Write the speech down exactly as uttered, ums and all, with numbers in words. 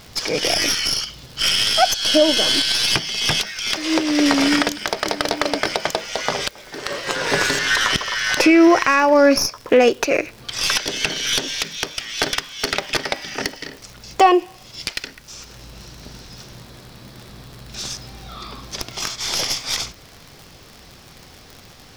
You're dead. Let's kill them. Two hours later. Done.